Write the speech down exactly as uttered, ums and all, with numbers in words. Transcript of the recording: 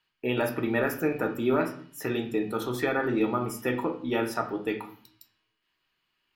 En las primeras tentativas se le intentó asociar al idioma mixteco y al zapoteco.